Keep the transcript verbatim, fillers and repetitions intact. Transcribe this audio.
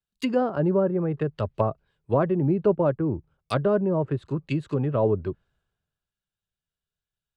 పూర్తిగా అనివార్యమైతే తప్ప వాటిని మీతో పాటు అటార్నీ ఆఫీసుకు తీసుకొని రావొద్దు.